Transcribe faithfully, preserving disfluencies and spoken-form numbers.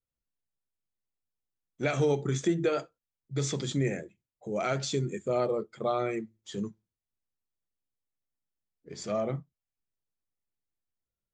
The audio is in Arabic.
لا، هو برستيج ده قصته شنو يعني؟ هو اكشن، اثاره، كرايم، شنو؟ اثاره.